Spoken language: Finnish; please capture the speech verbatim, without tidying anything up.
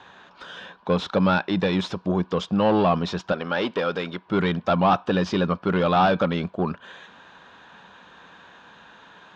Koska mä itse just puhuin tuosta nollaamisesta, niin mä itse jotenkin pyrin, tai mä ajattelen sille, että mä pyrin olemaan aika niin kuin